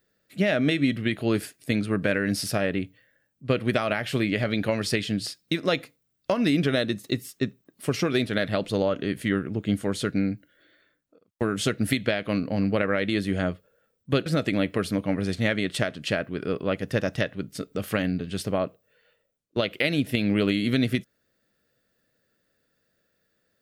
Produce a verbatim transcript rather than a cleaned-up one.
yeah, maybe it would be cool if things were better in society, but without actually having conversations. It, like on the internet, it's it's it for sure. The internet helps a lot if you're looking for certain for certain feedback on, on whatever ideas you have. But there's nothing like personal conversation, having a chat to chat with, uh, like a tete-a-tete with a friend, just about like anything really, even if it's